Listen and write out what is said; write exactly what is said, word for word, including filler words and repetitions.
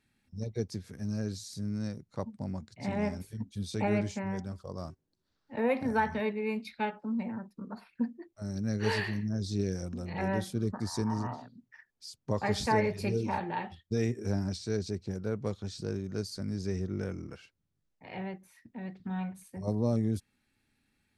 Negatif enerjisini kapmamak için yani Evet. mümkünse Evet, evet. görüşmeyelim falan. Öyle Yani, zaten öyle birini çıkarttım hayatımdan. e, negatif enerji yayarlar böyle Evet. sürekli seni eee, aşağıya bakışlarıyla çekerler. zeh- yani aşağı çekerler, bakışlarıyla seni zehirlerler. Evet. Evet, maalesef. Vallahi